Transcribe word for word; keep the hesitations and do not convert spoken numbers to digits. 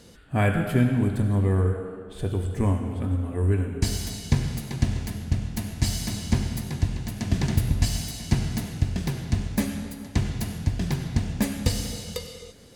Hydrogen with another set of drums and another rhythm.